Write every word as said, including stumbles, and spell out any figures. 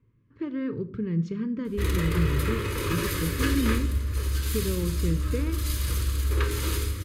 카페를 오픈한 지 한 달이 넘었는데 아직도 손님이 들어오실 때